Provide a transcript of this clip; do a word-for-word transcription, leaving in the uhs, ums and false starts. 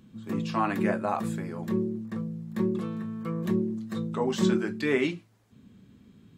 So you're trying to get that feel. Goes to the D,